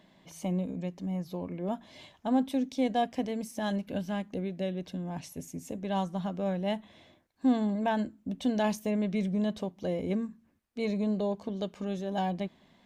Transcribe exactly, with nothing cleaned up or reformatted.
seni üretmeye zorluyor. Ama Türkiye'de akademisyenlik, özellikle bir devlet üniversitesi ise biraz daha böyle hmm, ben bütün derslerimi bir güne toplayayım, bir günde okulda projelerde